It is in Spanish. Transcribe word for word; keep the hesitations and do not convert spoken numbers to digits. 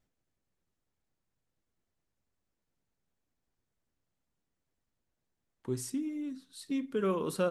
Pues sí, sí, pero, o sea,